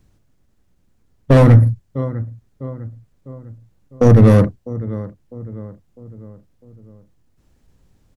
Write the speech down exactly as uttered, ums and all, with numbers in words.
Doğru. Doğru. Doğru. Doğru. Doğru, doğru. Doğru, doğru. Doğru, doğru. Doğru, doğru. Doğru, doğru.